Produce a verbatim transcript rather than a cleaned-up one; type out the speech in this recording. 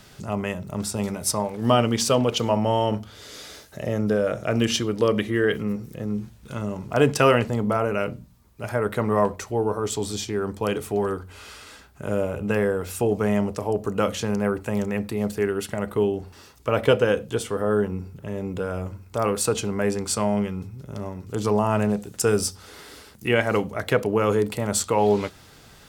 oh, man, I'm singing that song. It reminded me so much of my mom, and uh, I knew she would love to hear it. And, and um, I didn't tell her anything about it. I, I had her come to our tour rehearsals this year and played it for her uh, there, full band with the whole production and everything in the empty amphitheater. It was kind of cool. But I cut that just for her, and, and uh, thought it was such an amazing song. And um, there's a line in it that says, yeah, I had a, I kept a wellhead can of Skull in the